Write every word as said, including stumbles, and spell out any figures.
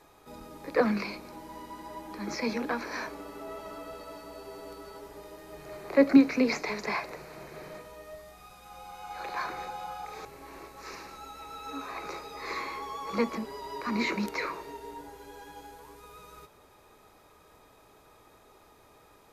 But only don't say you love her. Let me at least have that. Your love. Oh, and let them punish me too.